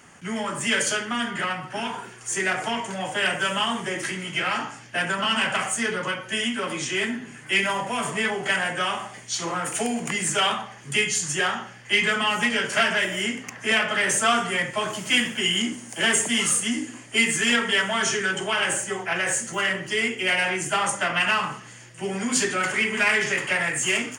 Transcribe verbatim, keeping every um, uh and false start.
Nous, on dit qu'il y a seulement une grande porte. C'est la porte où on fait la demande d'être immigrant, la demande à partir de votre pays d'origine, et non pas venir au Canada sur un faux visa d'étudiant et demander de travailler, et après ça, bien, pas quitter le pays, rester ici et dire, bien, moi, j'ai le droit à la, à la citoyenneté et à la résidence permanente. Pour nous, c'est un privilège d'être Canadien.